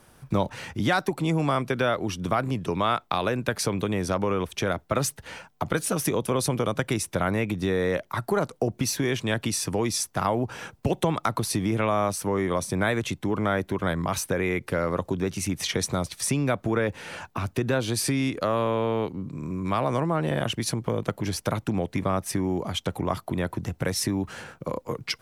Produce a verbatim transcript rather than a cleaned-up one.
No, ja tú knihu mám teda už dva dni doma a len tak som do nej zaboril včera prst a predstav si, otvoril som to na takej strane, kde akurát opisuješ nejaký svoj stav potom, ako si vyhrala svoj vlastne najväčší turnaj, turnaj Masteriek v roku dvetisícšestnásť v Singapure a teda, že si uh, mala normálne, až by som povedal takú, že stratu motiváciu, až takú ľahkú nejakú depresiu. Čo,